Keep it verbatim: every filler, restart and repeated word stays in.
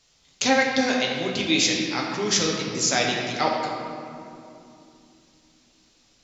Character and motivation are crucial in deciding the outcome.